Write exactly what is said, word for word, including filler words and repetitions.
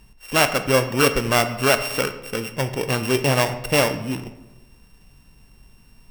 Slack up your grip in my dress shirt, says Uncle Emsley, and I'll tell you.